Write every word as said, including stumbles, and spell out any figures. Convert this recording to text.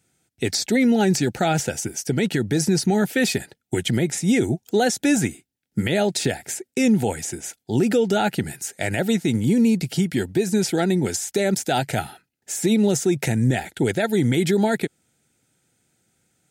It streamlines your processes to make your business more efficient, which makes you less busy. Mail checks, invoices, legal documents, and everything you need to keep your business running with Stamps dot com. Seamlessly connect with every major market.